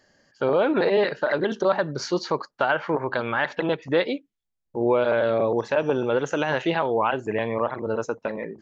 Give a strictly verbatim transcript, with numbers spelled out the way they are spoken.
فالمهم ايه، فقابلت واحد بالصدفه كنت عارفه، وكان معايا في تانية ابتدائي و... وساب المدرسه اللي احنا فيها وعزل يعني، وراح المدرسه التانية دي.